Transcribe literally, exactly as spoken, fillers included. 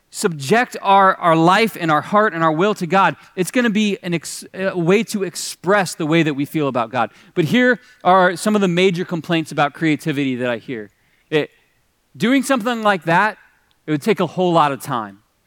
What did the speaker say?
subject our, our life and our heart and our will to God, it's going to be an ex, a way to express the way that we feel about God. But here are some of the major complaints about creativity that I hear. It, doing something like that, it would take a whole lot of time.